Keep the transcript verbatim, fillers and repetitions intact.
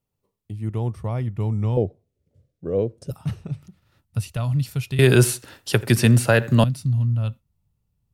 If you don't try, you don't know. Bro. Was ich da auch nicht verstehe, ist, ich habe gesehen, seit neunzehnhundert